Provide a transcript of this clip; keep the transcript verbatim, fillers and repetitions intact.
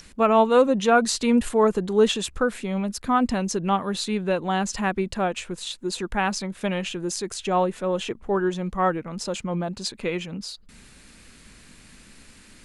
But although the jug steamed forth a delicious perfume, its contents had not received that last happy touch which the surpassing finish of the six Jolly Fellowship porters imparted on such momentous occasions.